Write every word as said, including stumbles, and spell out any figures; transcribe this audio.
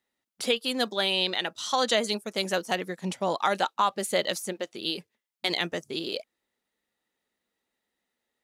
taking the blame and apologizing for things outside of your control are the opposite of sympathy and empathy.